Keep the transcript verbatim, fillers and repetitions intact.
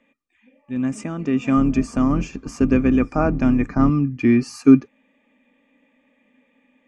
La nation des gens du Songe se développa dans le Kham du Sud.